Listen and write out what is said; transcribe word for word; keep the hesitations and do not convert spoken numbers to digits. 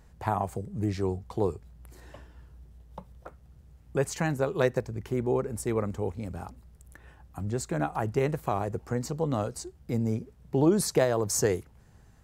powerful visual clue. Let's translate that to the keyboard and see what I'm talking about. I'm just going to identify the principal notes in the blues scale of C.